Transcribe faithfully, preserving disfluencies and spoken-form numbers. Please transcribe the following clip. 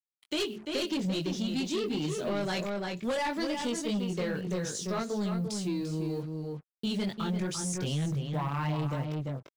They, they, they give me the heebie-jeebies, or like, or like whatever, whatever the case may be. They're, they're struggling, struggling to even understand, understand why they're, they're